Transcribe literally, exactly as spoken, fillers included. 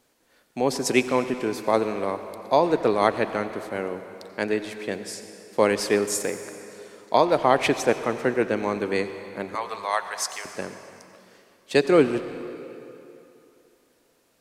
Moses recounted to his father-in-law all that the Lord had done to Pharaoh and the Egyptians for Israel's sake, all the hardships that confronted them on the way, and how the Lord rescued them. Jethro